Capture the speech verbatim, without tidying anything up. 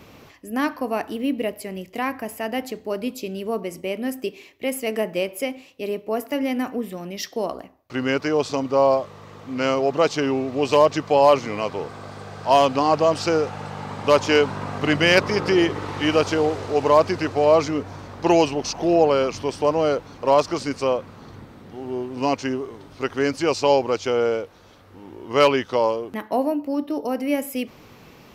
znakova i vibracionih traka sada će podići nivo bezbednosti, pre svega dece, jer je postavljena u zoni škole. Primetio sam da ne obraćaju vozači pažnju na to, a nadam se da će primetiti i da će obratiti pažnju prvo zbog škole, što stvarno je raskrsnica, znači frekvencija saobraćaja je velika. Na ovom putu odvija se i